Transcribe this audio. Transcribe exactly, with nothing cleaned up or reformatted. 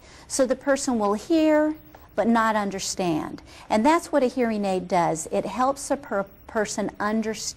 So the person will hear but not understand. And that's what a hearing aid does. It helps a per person understand